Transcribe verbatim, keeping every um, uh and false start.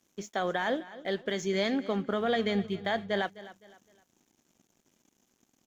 vista oral, el president comprova la identitat de la